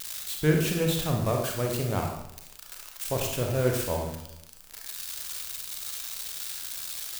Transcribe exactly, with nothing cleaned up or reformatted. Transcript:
Spiritualist humbugs waking up. Foster heard from.